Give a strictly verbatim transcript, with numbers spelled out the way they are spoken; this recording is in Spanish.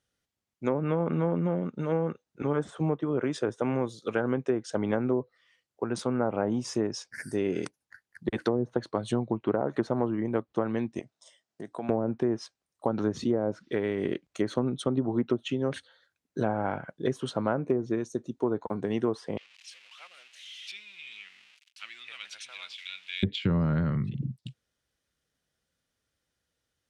No, no, no, no, no, no es un motivo de risa. Estamos realmente examinando cuáles son las raíces de, de toda esta expansión cultural que estamos viviendo actualmente. De cómo antes, cuando decías eh, que son, son dibujitos chinos, la, estos amantes de este tipo de contenido se, se enojaban. Sí, ha habido un avance generacional, de hecho, em,